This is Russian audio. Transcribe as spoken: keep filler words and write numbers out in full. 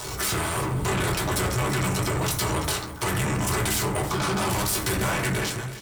Болят, куда-то, потому что вот по ним ходишь в бок, а вот спина не дашь.